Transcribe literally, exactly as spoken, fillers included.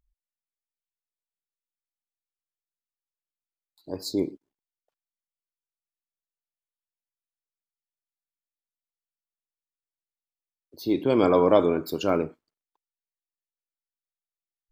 Eh sì. Sì, tu hai mai lavorato nel sociale?